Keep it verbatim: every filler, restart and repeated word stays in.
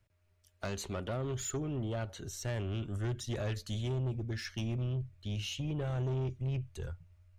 Als Madame Sun Yat-sen wird sie als diejenige beschrieben, die China liebte.